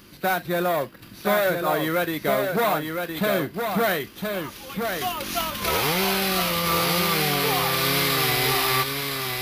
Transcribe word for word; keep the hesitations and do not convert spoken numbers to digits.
Start your log. Start are you ready? Go. One, are you ready? Two, go. One, three, two, three.